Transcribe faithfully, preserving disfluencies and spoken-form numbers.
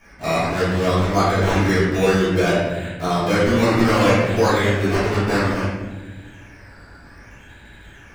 Uh, and, you know, I'm not going to get bored with that. Uh, but, you know, like, beforehand, it's important.